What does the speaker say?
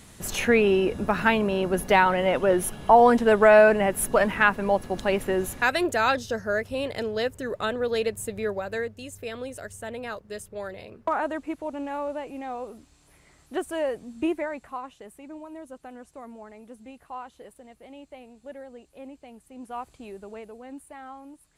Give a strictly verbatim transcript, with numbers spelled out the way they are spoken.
This tree behind me was down and it was all into the road and had split in half in multiple places. Having dodged a hurricane and lived through unrelated severe weather, these families are sending out this warning. For other people to know that, you know, just to be very cautious. Even when there's a thunderstorm warning, just be cautious. And if anything, literally anything seems off to you, the way the wind sounds,